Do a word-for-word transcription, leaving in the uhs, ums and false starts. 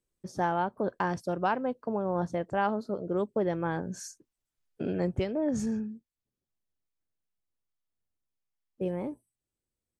empezaba a, co- a estorbarme como hacer trabajos en grupo y demás. ¿Me entiendes? Dime.